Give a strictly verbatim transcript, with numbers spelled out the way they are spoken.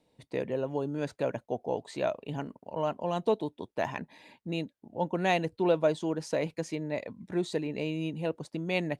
yhteydellä voi myös käydä kokouksia, ihan ollaan, ollaan totuttu tähän, niin onko näin, että tulevaisuudessa ehkä sinne Brysseliin ei niin helposti mennä